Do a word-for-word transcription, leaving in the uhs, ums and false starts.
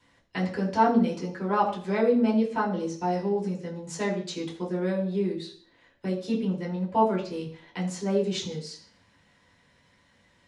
and contaminate and corrupt very many families by holding them in servitude for their own use, by keeping them in poverty and slavishness.